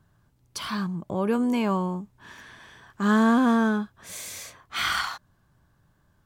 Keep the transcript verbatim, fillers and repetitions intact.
참 어렵네요. 아, 하,